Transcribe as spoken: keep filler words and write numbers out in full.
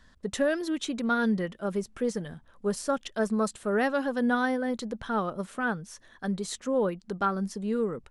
The terms which he demanded of his prisoner were such as must forever have annihilated the power of France and destroyed the balance of Europe.